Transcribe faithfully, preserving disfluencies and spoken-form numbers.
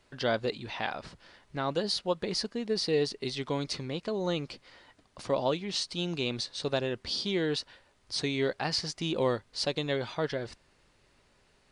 drive that you have. Now this, what basically this is, is you're going to make a link for all your Steam games so that it appears so your S S D or secondary hard drive